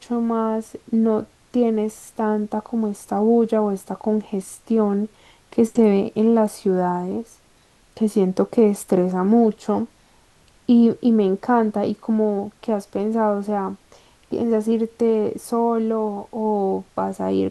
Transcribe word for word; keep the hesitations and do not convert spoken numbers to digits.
mucho más, no tienes tanta como esta bulla o esta congestión que se ve en las ciudades, que siento que estresa mucho y, y me encanta. Y como que has pensado, o sea, ¿piensas irte solo o vas a ir